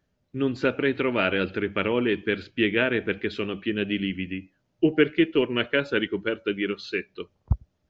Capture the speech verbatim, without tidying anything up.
Non saprei trovare altre parole per spiegare perché sono piena di lividi, o perché torno a casa ricoperta di rossetto.